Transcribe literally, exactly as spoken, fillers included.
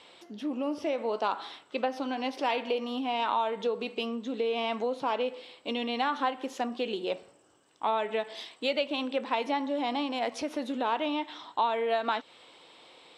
झूलों से वो था कि बस उन्होंने स्लाइड लेनी है और जो भी पिंक झूले हैं वो सारे इन्होंने ना हर किस्म के लिए। और ये देखें इनके भाईजान जो है ना इन्हें अच्छे से झुला रहे हैं और